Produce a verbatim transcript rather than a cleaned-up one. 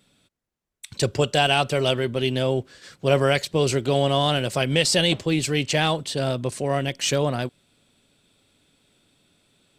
to put that out there, let everybody know whatever expos are going on. And if I miss any, please reach out uh, before our next show, and I